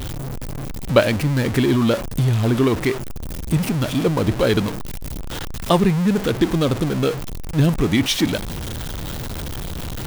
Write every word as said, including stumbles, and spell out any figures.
Banking മേഖലയിലുള്ള ഈ ആളുകളൊക്കെ എനിക്ക് നല്ല മതിപ്പായിരുന്നു. അവർ ഇങ്ങനെ തട്ടിപ്പ് നടത്തുമെന്ന് ഞാൻ പ്രതീക്ഷിച്ചില്ല.